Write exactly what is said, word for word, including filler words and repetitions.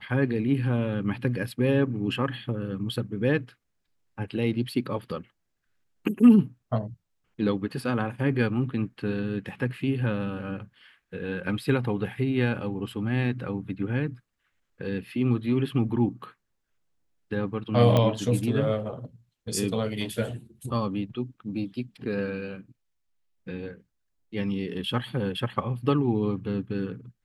حاجة ليها محتاج أسباب وشرح آه، مسببات، هتلاقي ديب سيك أفضل. اه. لو بتسأل على حاجة ممكن ت- تحتاج فيها آه، أمثلة توضيحية أو رسومات أو فيديوهات، آه، في موديول اسمه جروك، ده برضو من اه اه الموديولز شفته الجديدة. ده، لسه اه طالع جديد فعلا. آه، بيدوك بيديك آه، آه، يعني شرح شرح أفضل،